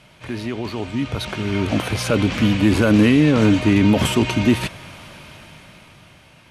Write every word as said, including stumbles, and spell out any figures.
Plaisir aujourd'hui parce qu'on fait ça depuis des années, des morceaux qui défilent.